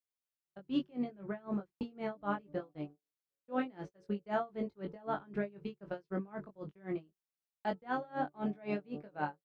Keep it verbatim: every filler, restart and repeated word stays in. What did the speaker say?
a beacon in the realm of female bodybuilding. Join us as we delve into Adela Andrejevicova's remarkable journey. Adela Andrejevikova,